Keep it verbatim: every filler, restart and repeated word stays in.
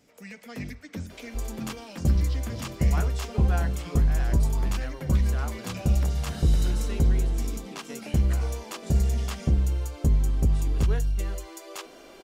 Why would she go back to her ex when it never works out with him? For the same reason you keep taking it back. She was with him.